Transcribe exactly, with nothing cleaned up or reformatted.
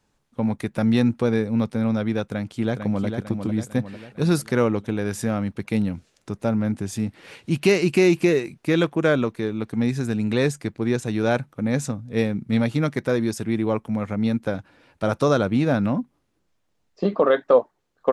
como que también puede uno tener una vida tranquila como la que tú tuviste. Eso es, creo, lo que le deseo a mi pequeño. Totalmente, sí. Y qué, y qué, y qué, qué locura lo que, lo que me dices del inglés, que podías ayudar con eso. Eh, me imagino que te ha debido servir igual como herramienta para toda la vida, ¿no? Sí, correcto.